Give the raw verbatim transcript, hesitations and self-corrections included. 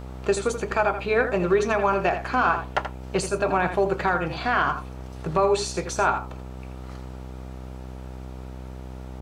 this was the cut up here, and the reason I wanted that cut is so that when I fold the card in half, the bow sticks up.